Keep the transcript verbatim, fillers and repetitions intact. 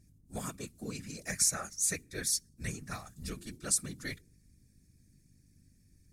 वहां पे कोई भी ऐसा सेक्टर्स नहीं था जो कि प्लस में ट्रेड